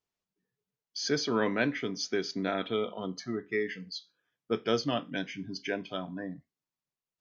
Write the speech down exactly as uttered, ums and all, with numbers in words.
Cicero mentions this Nata on two occasions, but does not mention his Gentile name.